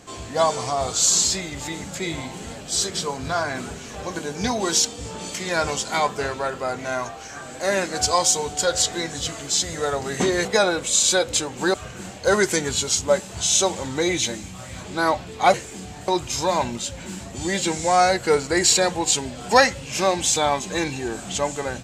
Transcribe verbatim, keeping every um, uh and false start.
Yamaha C V P six oh nine, one of the newest pianos out there right about now. And it's also a touch screen that you can see right over here. You got it set to real. Everything is just like so amazing. Now, I build drums. The reason why, because they sampled some great drum sounds in here. So I'm gonna